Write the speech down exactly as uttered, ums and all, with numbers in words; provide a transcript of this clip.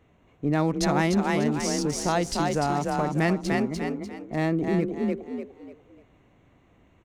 In our time, when societies are fragmented and inequal,